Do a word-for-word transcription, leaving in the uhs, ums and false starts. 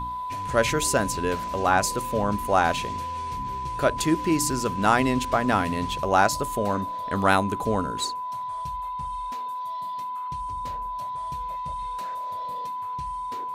Pressure sensitive elastiform flashing. Cut two pieces of nine inch by nine inch elastiform and round the corners.